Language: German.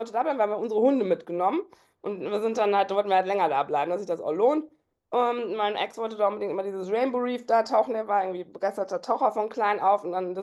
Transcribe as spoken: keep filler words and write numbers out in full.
da bleiben, wir haben unsere Hunde mitgenommen und wir sind dann halt, da wollten wir halt länger da bleiben, dass sich das auch lohnt. Und mein Ex wollte da unbedingt immer dieses Rainbow Reef da tauchen, der war irgendwie begeisterter Taucher von klein auf und dann